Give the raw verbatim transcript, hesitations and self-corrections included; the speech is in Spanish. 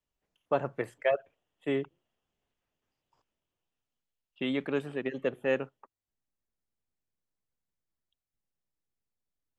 para pescar. Sí, sí, yo creo que ese sería el tercero.